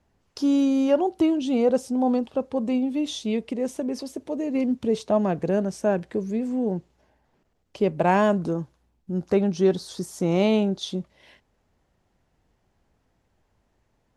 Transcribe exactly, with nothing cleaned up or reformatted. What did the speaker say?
que eu não tenho dinheiro assim no momento para poder investir. Eu queria saber se você poderia me emprestar uma grana, sabe? Que eu vivo quebrado, não tenho dinheiro suficiente.